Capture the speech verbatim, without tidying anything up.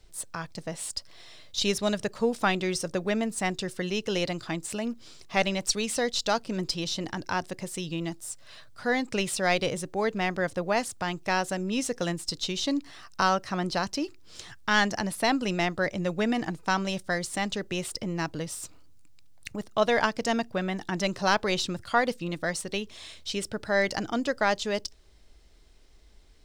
activist. She is one of the co-founders of the Women's Centre for Legal Aid and Counselling, heading its research, documentation and advocacy units. Currently, Zoraida is a board member of the West Bank Gaza Musical Institution, Al Kamanjati, and an assembly member in the Women and Family Affairs Centre based in Nablus. With other academic women and in collaboration with Cardiff University, she has prepared an undergraduate